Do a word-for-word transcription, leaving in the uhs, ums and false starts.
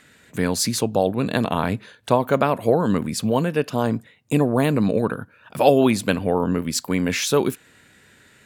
Vale, Cecil Baldwin, and I talk about horror movies one at a time in a random order. I've always been horror movie squeamish, so if